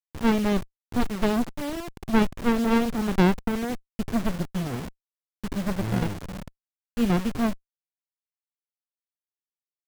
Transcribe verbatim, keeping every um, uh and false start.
kind of prevention, like hormones on the back burner because of the feeling, because of the connection. You know, because